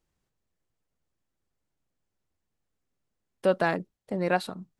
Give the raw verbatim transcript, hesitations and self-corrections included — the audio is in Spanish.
Total, tenés razón.